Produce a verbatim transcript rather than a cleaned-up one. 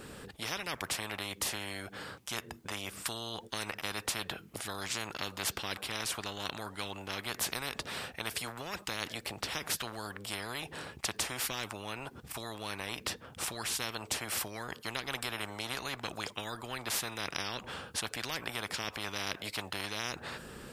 You had an opportunity to get the full unedited version of this podcast with a lot more golden nuggets in it. And if you want that, you can text the word Gary to two five one, four one eight, four seven two four. You're not going to get it immediately, but we are going to send that out. So if you'd like to get a copy of that, you can do that.